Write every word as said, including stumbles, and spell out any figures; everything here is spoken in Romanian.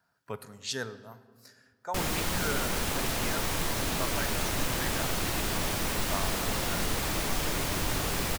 pătrunjel, da? Ca un mic fermier, la